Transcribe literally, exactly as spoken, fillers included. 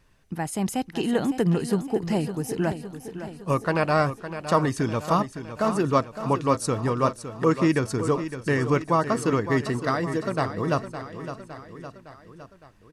và xem xét kỹ lưỡng từng nội dung cụ thể của dự luật. Ở Canada, trong lịch sử lập pháp, các dự luật, một luật sửa nhiều luật, đôi khi được sử dụng để vượt qua các sửa đổi gây tranh cãi giữa các đảng đối lập.